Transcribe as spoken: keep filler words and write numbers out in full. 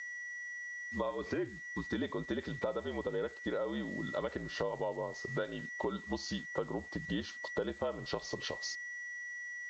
ما قلت لك قلت لك قلت لك البتاع ده فيه متغيرات كتير قوي، والاماكن مش شبه بعضها صدقني. كل بصي تجربه الجيش مختلفه من شخص لشخص.